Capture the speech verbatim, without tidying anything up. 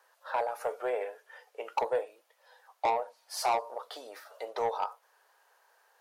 Khala Fabrair in Kuwait, or South Waqif in Doha.